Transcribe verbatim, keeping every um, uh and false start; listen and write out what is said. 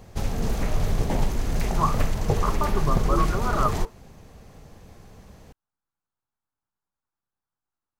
Wah, apa tuh bang? Baru dengar aku.